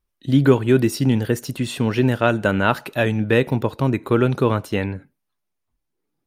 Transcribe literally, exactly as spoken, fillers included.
Ligorio dessine une restitution générale d'un arc à une baie comportant des colonnes corinthiennes.